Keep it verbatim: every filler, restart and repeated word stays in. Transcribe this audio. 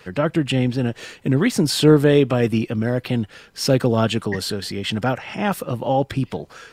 Doctor James, in a in a recent survey by the American Psychological Association, about half of all people